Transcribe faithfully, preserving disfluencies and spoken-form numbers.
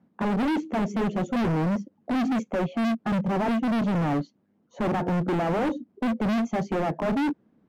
Alguns dels seus assoliments consisteixen en treballs originals sobre compiladors, optimització de codi